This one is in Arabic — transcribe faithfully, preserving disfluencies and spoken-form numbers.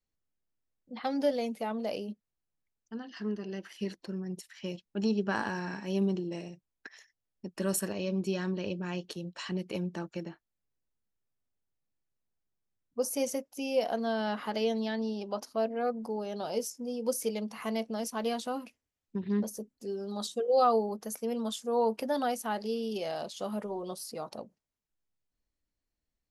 الحمد لله، انتي عاملة ايه؟ انا الحمد لله بخير طول ما انت بخير. قولي لي بقى، ايام ال- الدراسة الايام دي عاملة ايه معاكي؟ امتحانات امتى وكده؟ بصي يا ستي، انا حاليا يعني بتخرج وناقص لي، بصي الامتحانات ناقص عليها شهر. مهم. بس المشروع وتسليم المشروع وكده ناقص عليه شهر ونص يعتبر.